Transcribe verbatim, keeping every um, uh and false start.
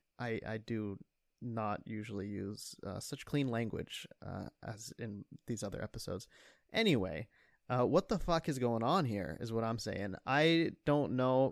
I I do not usually use uh, such clean language uh, as in these other episodes. Anyway, uh, what the fuck is going on here is what I'm saying. I don't know.